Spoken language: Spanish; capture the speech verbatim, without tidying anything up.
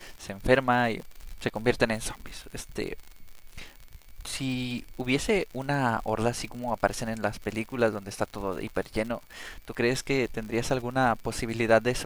se enferma y se convierten en zombies. Este, si hubiese una horda así como aparecen en las películas donde está todo hiper lleno, ¿tú crees que tendrías alguna posibilidad de